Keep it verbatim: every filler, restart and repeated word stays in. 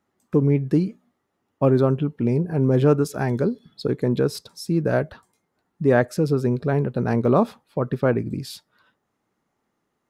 to meet the horizontal plane and measure this angle. So you can just see that the axis is inclined at an angle of forty-five degrees.